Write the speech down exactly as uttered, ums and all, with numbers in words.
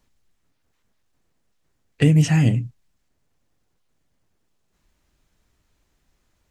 เอ้ยไม่ใช่